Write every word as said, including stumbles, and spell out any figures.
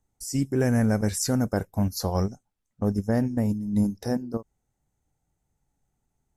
Possibile nella versione per console, lo divenne in Nintendo